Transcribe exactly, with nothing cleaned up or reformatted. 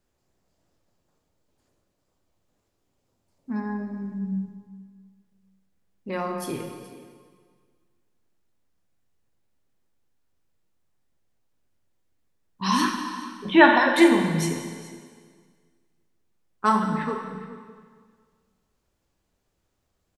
嗯，了解。啊，居然还有这种东西啊！你说，